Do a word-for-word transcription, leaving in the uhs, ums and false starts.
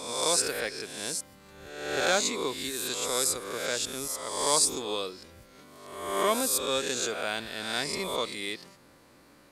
cost effectiveness, Hitachi Koki is the choice of professionals across the world. From its birth in Japan in nineteen forty-eight,